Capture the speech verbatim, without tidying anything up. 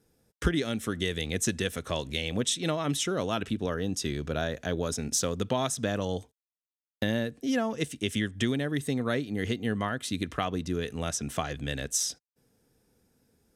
pretty unforgiving. It's a difficult game, which, you know, I'm sure a lot of people are into, but I, I wasn't. So the boss battle, uh, you know, if if you're doing everything right and you're hitting your marks, you could probably do it in less than five minutes.